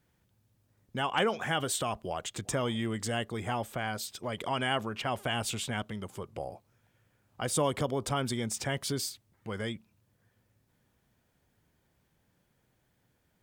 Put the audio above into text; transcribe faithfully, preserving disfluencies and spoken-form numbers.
Now, I don't have a stopwatch to tell you exactly how fast, like on average, how fast they're snapping the football. I saw a couple of times against Texas, boy, they